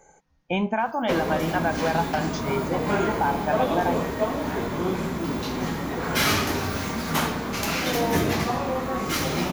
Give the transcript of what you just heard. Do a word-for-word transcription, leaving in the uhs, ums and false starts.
Entrato nella Marina da guerra francese, prese parte alla guerra civile.